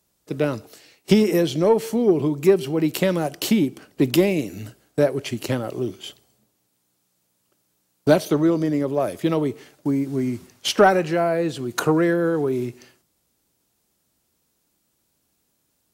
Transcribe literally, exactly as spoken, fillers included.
it down. He is no fool who gives what he cannot keep to gain that which he cannot lose. That's the real meaning of life. You know, we, we, we strategize, we career, we